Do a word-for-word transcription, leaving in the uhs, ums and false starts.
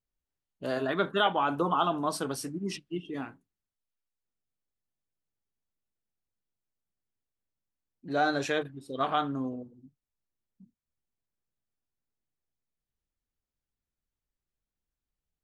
آه، لعيبه بتلعب وعندهم علم مصر، بس دي مش الجيش يعني. لا انا شايف بصراحه انه